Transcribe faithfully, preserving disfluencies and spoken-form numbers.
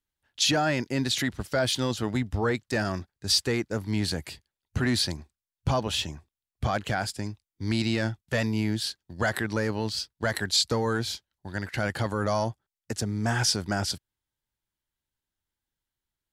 Giant industry professionals where we break down the state of music, producing, publishing, podcasting, media, venues, record labels, record stores. We're going to try to cover it all. It's a massive, massive